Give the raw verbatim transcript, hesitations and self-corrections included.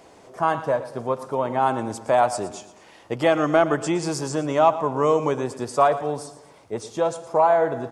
context of what's going on in this passage. Again, remember, Jesus is in the upper room with his disciples. It's just prior to the